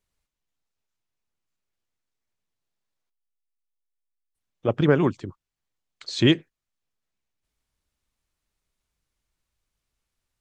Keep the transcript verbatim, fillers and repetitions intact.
La prima e l'ultima. Sì,